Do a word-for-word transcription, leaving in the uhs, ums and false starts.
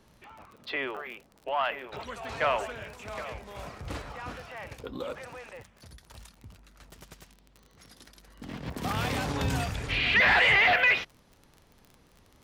two, one, go. Good luck. Shit, it hit me!